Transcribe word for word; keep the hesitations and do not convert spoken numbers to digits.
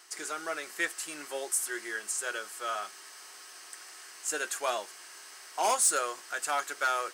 It's because I'm running fifteen volts through here instead of uh, instead of twelve. Also, I talked about